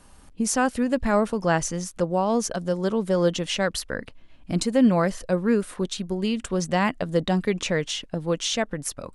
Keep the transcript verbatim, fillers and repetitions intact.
He saw through the powerful glasses the walls of the little village of Sharpsburg, and to the north a roof which he believed was that of the Dunkard church of which Shepherd spoke.